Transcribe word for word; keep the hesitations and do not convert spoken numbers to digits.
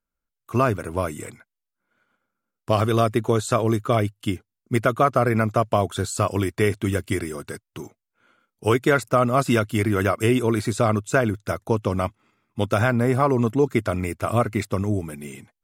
Cliver vaieni. Pahvilaatikoissa oli kaikki, mitä Katarinan tapauksessa oli tehty ja kirjoitettu. Oikeastaan asiakirjoja ei olisi saanut säilyttää kotona, mutta hän ei halunnut lukita niitä arkiston uumeniin.